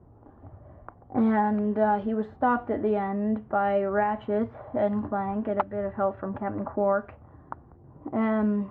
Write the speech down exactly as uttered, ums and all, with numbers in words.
And uh, he was stopped at the end by Ratchet and Clank and a bit of help from Captain Quark. Um,